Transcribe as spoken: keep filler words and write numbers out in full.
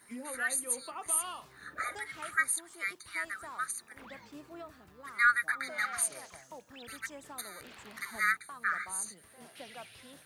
于浩然有法宝，跟孩子出去一拍照，你的皮肤又很辣，对，我朋友就介绍了我一支很棒的保养品，你整个皮肤